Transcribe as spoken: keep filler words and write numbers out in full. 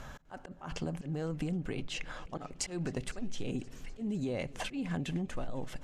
at the Battle of the Milvian Bridge on October the twenty-eighth in the year three hundred twelve